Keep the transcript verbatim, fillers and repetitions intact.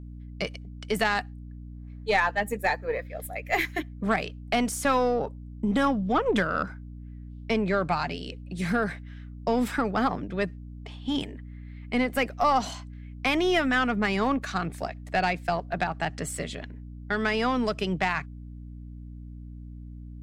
Is that? Yeah, that's exactly what it feels like. Right. And so no wonder in your body, you're overwhelmed with pain. And it's like, oh, any amount of my own conflict that I felt about that decision or my own looking back